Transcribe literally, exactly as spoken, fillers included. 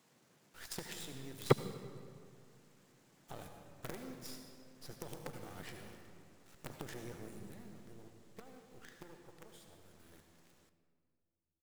Chceš si mě vzít? Ale princ se toho odvážil, protože jeho jméno bylo daleko široko proslavené.